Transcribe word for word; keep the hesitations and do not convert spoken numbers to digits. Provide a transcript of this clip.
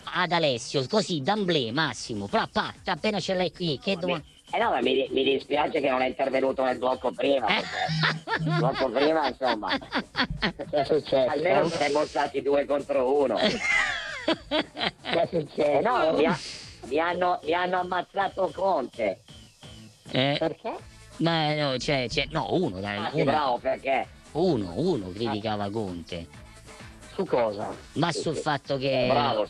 ad Alessio, così d'amblè, Massimo, però pa, appena ce l'hai qui, che domanda? Eh no, ma mi, mi dispiace che non è intervenuto nel blocco prima, perché il blocco prima, insomma, che è successo? Almeno siamo stati due contro uno. Che è successo? Eh no, mi, ha, mi, hanno, mi hanno ammazzato Conte. Eh, perché? Ma no, c'è, c'è, no, uno, dai. Ah, uno, bravo, perché? Uno, uno criticava Conte. Su cosa? Ma sul fatto che... Eh, bravo,